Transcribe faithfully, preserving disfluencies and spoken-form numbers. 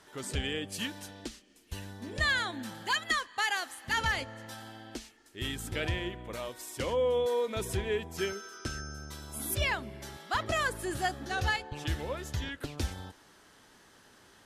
Светит. Нам давно пора вставать и скорей про все на свете всем вопросы задавать. Чевостик.